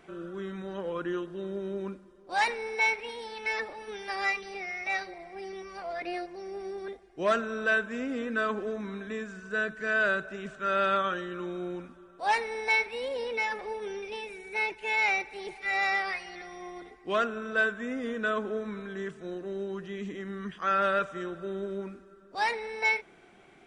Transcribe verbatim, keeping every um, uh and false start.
معرضون والذين هم عن اللغو معرضون والذين هم للزكاة فاعلون والذين هم للزكاة فاعلون والذين هم لفروجهم حافظون والذين